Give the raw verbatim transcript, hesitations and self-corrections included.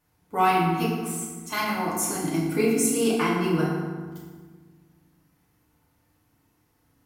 Brian Hicks, Tanner Watson, and previously Andy Webb.